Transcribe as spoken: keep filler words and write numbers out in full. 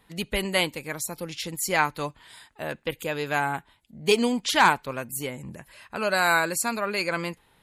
dipendente che era stato licenziato eh, perché aveva denunciato l'azienda. Allora, Alessandro Allegra,